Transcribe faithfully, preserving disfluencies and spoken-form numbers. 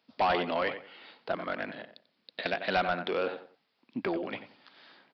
painoi tämmöinen elä, elämäntyö duuni.